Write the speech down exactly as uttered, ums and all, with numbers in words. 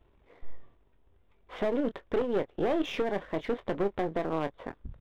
Салют, привет, я еще раз хочу с тобой поздороваться.